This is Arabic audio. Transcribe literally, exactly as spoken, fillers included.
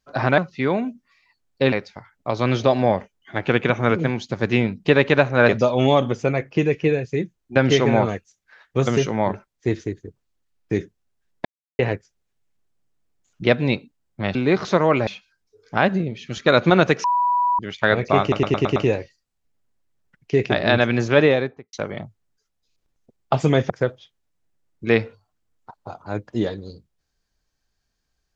هناك في يوم إيه اللي هيدفع؟ اظنش ده قمار، احنا كده كده احنا الاتنين مستفيدين، كده كده احنا الاتنين. ده قمار، بس انا كده كده سيف. ده كده مش كده انا قمار. هكسب. بص ده مش سيف. قمار. سيف سيف سيف سيف. كده هكسب. يا ابني ماشي، اللي يخسر هو اللي هيمشي. عادي مش مشكله، اتمنى تكسب. دي مش حاجه انا كده كده تزعل. كده كده كده كده هكسب. كده كده انا انسى. بالنسبه لي يا ريت تكسب يعني. اصلا ما ينفعش اكسبش. ليه؟ يعني